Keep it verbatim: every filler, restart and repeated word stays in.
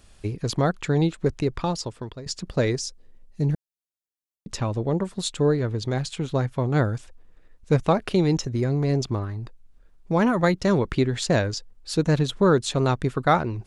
As Mark journeyed with the apostle from place to place and heard him tell the wonderful story of his master's life on earth, the thought came into the young man's mind, why not write down what Peter says, so that his words shall not be forgotten?